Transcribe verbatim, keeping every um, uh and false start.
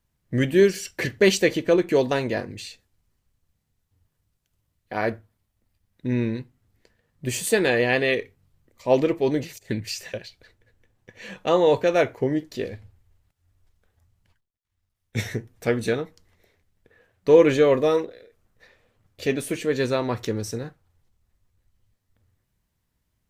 Müdür kırk beş dakikalık yoldan gelmiş. Ya hmm, düşünsene yani kaldırıp onu getirmişler. Ama o kadar komik ki. Tabii canım. Doğruca oradan Kedi Suç ve Ceza Mahkemesi'ne.